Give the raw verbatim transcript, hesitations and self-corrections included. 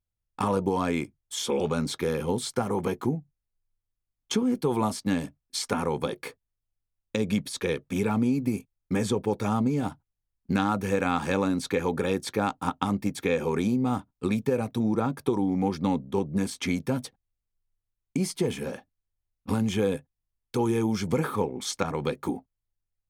Alebo aj slovenského staroveku? Čo je to vlastne starovek? Egyptské pyramídy? Mezopotámia? Nádhera helénskeho Grécka a antického Ríma? Literatúra, ktorú možno dodnes čítať? Isteže. Lenže to je už vrchol staroveku.